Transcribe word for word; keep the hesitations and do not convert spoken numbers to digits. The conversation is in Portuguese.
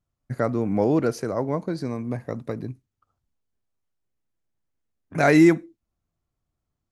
Mercado Moura, sei lá, alguma coisa assim, o nome do mercado do pai dele. Aí